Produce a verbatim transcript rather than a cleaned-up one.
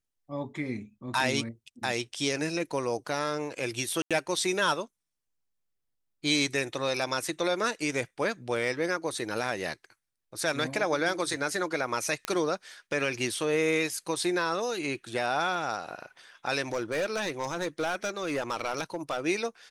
Ok, ok, Hay, bueno. hay quienes le colocan el guiso ya cocinado y dentro de la masa y todo lo demás, y después vuelven a cocinar las hallacas. O sea, no es que la vuelven a No, cocinar, sino que la masa es cruda, pero el guiso es cocinado y ya al envolverlas en hojas de plátano y amarrarlas con pabilo,